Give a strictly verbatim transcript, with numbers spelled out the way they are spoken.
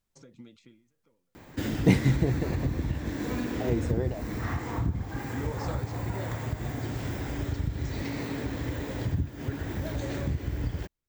constantemente feliz é tola. É, isso é verdade. Eu só, eu só queria...